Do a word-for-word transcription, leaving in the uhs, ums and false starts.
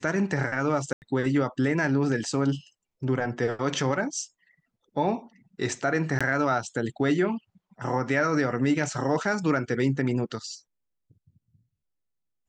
estar enterrado hasta el cuello a plena luz del sol durante ocho horas o estar enterrado hasta el cuello rodeado de hormigas rojas durante veinte minutos.